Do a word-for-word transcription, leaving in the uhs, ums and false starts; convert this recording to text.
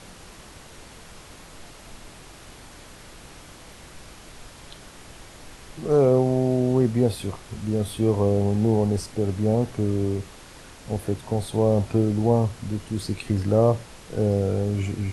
Euh, oui, bien sûr. Bien sûr, euh, nous, on espère bien que, en fait, qu'on soit un peu loin de toutes ces crises-là. Euh, je,